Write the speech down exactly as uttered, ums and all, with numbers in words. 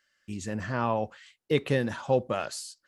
and how it can help us.